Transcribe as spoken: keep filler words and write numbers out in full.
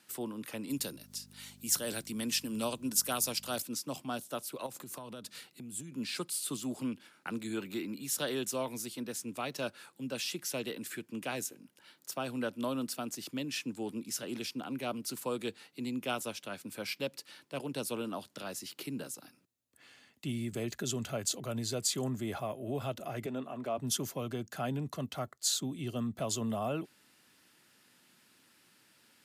Telefon und kein Internet. Israel hat die Menschen im Norden des Gazastreifens nochmals dazu aufgefordert, im Süden Schutz zu suchen. Angehörige in Israel sorgen sich indessen weiter um das Schicksal der entführten Geiseln. zweihundertneunundzwanzig Menschen wurden israelischen Angaben zufolge in den Gazastreifen verschleppt. Darunter sollen auch dreißig Kinder sein. Die Weltgesundheitsorganisation W H O hat eigenen Angaben zufolge keinen Kontakt zu ihrem Personal